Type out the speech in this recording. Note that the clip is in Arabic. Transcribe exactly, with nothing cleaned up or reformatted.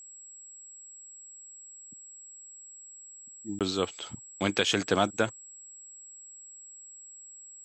بالظبط. وانت شلت مادة.